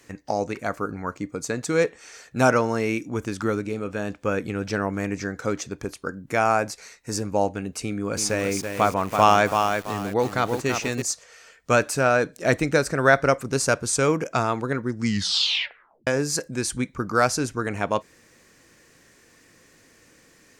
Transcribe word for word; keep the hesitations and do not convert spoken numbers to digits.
and all the effort and work he puts into it, not only with his Grow the Game event, but, you know, general manager and coach of the Pittsburgh Gods, his involvement in Team U S A, U S A five on five, five, five in the world competitions. World but uh, I think that's going to wrap it up for this episode. Um, we're going to release, as this week progresses, we're going to have up